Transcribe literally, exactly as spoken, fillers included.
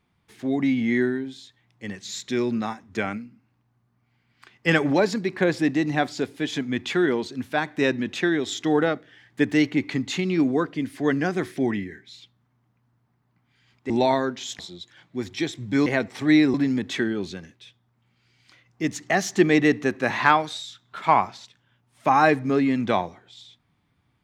forty years and it's still not done. And it wasn't because they didn't have sufficient materials. In fact, they had materials stored up that they could continue working for another forty years. Large with just build, they had three building materials in it. It's estimated that the house cost five million dollars.